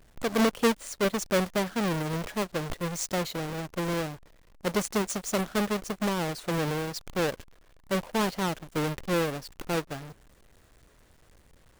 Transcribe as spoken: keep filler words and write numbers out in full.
but the McKeiths were to spend their honeymoon travelling to his station on the Upper Lure, a distance of some hundreds of miles from the nearest port, and quite out of the imperialist programme.